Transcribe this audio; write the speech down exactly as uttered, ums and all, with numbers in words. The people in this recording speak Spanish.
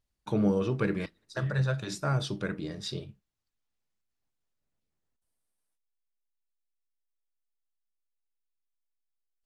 Acomodo súper bien. Esa empresa que está súper bien, sí.